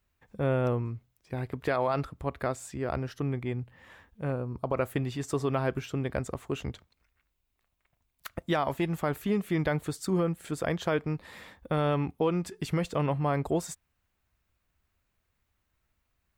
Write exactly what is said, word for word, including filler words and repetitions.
Ähm, ja, gibt ja auch andere Podcasts, die ja eine Stunde gehen. Ähm, aber da finde ich, ist doch so eine halbe Stunde ganz erfrischend. Ja, auf jeden Fall vielen, vielen Dank fürs Zuhören, fürs Einschalten. Ähm, und ich möchte auch noch mal ein großes